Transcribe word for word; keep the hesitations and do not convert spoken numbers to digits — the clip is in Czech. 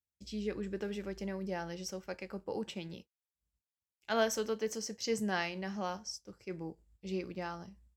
cítí, že už by to v životě neudělali, že jsou fakt jako poučení. Ale jsou to ty, co si přiznají nahlas tu chybu, že ji udělali.